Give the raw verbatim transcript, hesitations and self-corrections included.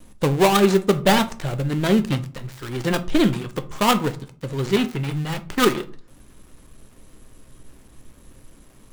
The rise of the bathtub in the nineteenth century is an epitome of the progress of civilization in that period.